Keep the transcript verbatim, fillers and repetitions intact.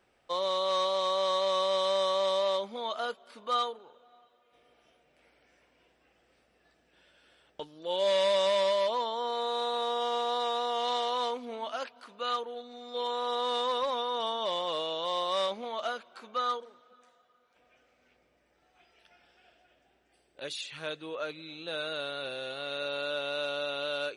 الله أكبر الله أكبر الله أكبر أشهد أن لا